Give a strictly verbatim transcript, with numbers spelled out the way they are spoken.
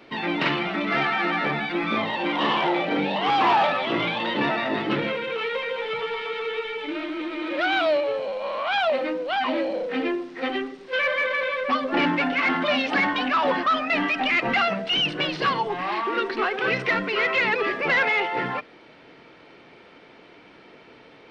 He's got me again. Mammy!